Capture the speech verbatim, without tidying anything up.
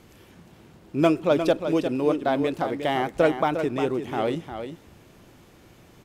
nâng phơi chật môi chấm nuôn đại miền thảo ca trời ban thiên niên rồi hỏi